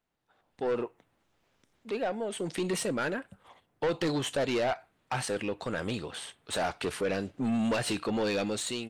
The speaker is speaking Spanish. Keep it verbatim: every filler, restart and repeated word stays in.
por, digamos, un fin de semana? ¿O te gustaría hacerlo con amigos? O sea, que fueran mm, así como, digamos, cinco